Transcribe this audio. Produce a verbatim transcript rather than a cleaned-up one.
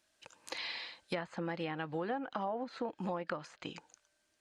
Ja sam Marijana Buljan, a ovo su moji gosti.